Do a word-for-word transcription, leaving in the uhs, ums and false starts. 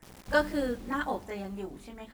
ก็คือหน้าอกจะยังอยู่ใช่ไหมคะ